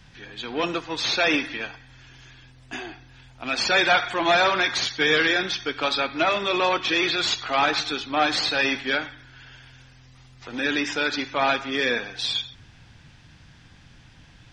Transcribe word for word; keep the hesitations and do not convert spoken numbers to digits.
He's a wonderful Saviour. And I say that from my own experience because I've known the Lord Jesus Christ as my Saviour for nearly thirty-five years.